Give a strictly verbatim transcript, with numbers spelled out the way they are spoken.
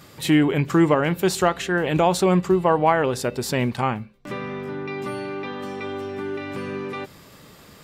to improve our infrastructure and also improve our wireless at the same time.